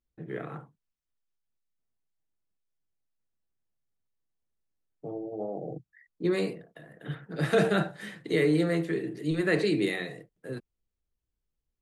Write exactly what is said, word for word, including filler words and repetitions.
感觉啊。哦，因为呃也因为这因为在这边。